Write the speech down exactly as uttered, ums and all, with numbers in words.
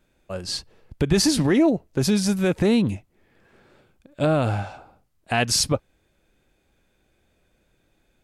was. But this is real. This is the thing. Uh, add sp-